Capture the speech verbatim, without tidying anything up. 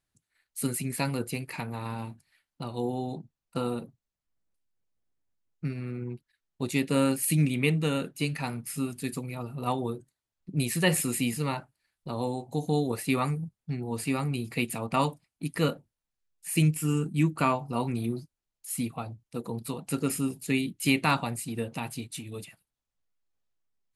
身心上的健康啊，然后呃嗯，我觉得心里面的健康是最重要的。然后我，你是在实习是吗？然后过后，我希望，嗯，我希望你可以找到一个薪资又高，然后你又喜欢的工作，这个是最皆大欢喜的大结局，我觉得。